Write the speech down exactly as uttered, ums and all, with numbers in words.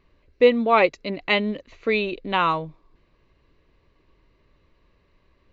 bin white in N three now.